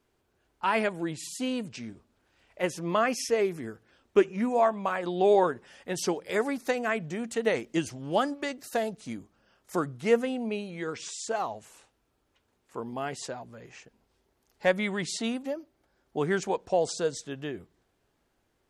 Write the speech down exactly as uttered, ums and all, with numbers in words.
I have received you as my Savior, but you are my Lord. And so everything I do today is one big thank you for giving me yourself for my salvation. Have you received him? Well, here's what Paul says to do.